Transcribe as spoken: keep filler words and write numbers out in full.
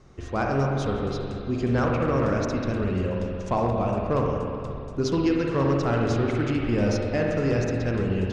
Flattening out the surface, we can now turn on our S T ten radio, followed by the chroma. This will give the chroma time to search for G P S and for the S T ten radio